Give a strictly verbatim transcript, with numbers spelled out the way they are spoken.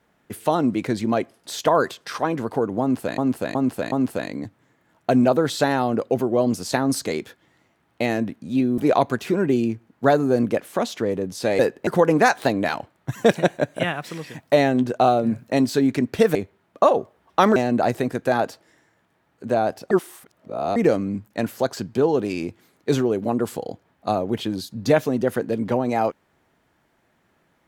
fun because you might start trying to record one thing, one thing, one thing, one thing. Another sound overwhelms the soundscape, and you the opportunity, rather than get frustrated, say, recording that thing now. Yeah, absolutely. And um, yeah. and so you can pivot. Oh, I'm and I think that that that uh, freedom and flexibility is really wonderful, uh, which is definitely different than going out